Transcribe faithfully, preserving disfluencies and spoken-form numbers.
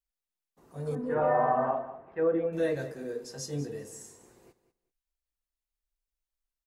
こんにちは。杏林大学写真部です。